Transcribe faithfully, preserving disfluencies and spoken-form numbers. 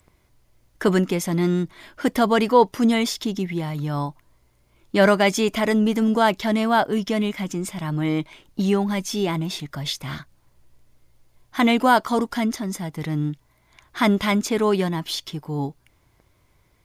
그분께서는 흩어버리고 분열시키기 위하여 여러 가지 다른 믿음과 견해와 의견을 가진 사람을 이용하지 않으실 것이다. 하늘과 거룩한 천사들은 한 단체로 연합시키고